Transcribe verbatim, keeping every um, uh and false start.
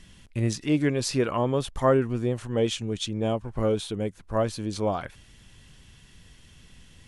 In his eagerness he had almost parted with the information which he now proposed to make the price of his life.